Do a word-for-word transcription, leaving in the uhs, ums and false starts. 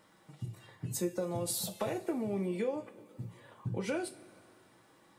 цветонос, поэтому у нее уже